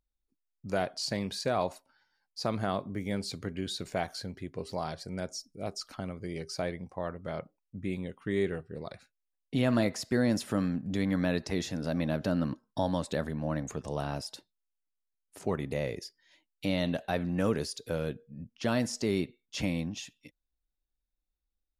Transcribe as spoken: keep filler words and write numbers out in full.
that same self somehow begins to produce effects in people's lives. And that's that's kind of the exciting part about being a creator of your life. Yeah, my experience from doing your meditations, I mean, I've done them almost every morning for the last forty days. And I've noticed a giant state change